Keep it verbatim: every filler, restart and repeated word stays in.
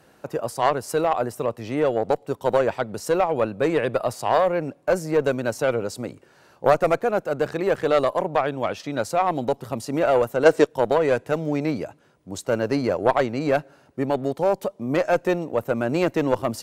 أسعار السلع الاستراتيجية وضبط قضايا حجب السلع والبيع بأسعار أزيد من السعر الرسمي. وتمكنت الداخلية خلال أربع وعشرين ساعة من ضبط خمسمائة وثلاث قضايا تموينية مستندية وعينية بمضبوطات مائة وثمانية وخمسين